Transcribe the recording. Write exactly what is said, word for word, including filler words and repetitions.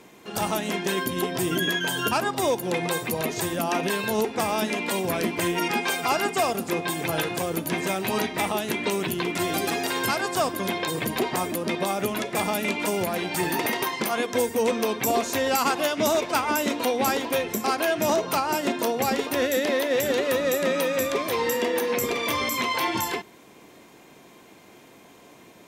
কাই দেখিবে আর বগল বসে আরে মোকাই খোয়াইবে আর জ্বর যদি হয় ঘর গুজান মোর কাই করিবে আর যতন করি আদর বারণ কাই খোয়াইবে আরে বগল বসে আরে মোকাই খোয়াইবে আরে মোকাই খোয়াইবে